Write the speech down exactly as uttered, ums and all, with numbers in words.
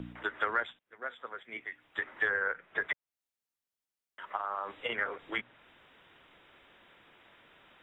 the, the rest the rest of us need to, to, to, to um, you know, we